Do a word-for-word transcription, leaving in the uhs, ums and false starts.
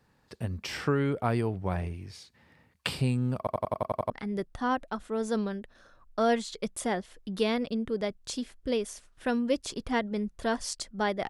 and true are your ways, King. And the thought of Rosamond urged itself again into that chief place from which it had been thrust by the